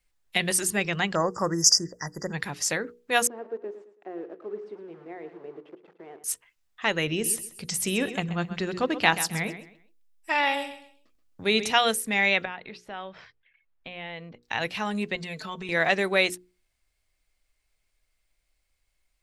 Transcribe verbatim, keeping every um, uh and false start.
And Missus Megan Lengel, Colby's Chief Academic Officer. We also have with us a, a Colby student named Mary who made the trip to France. Hi, ladies. Good to see you, and welcome to the Colbycast, Mary. Hi. Will you tell us, Mary, about yourself and like how long you've been doing Colby or other ways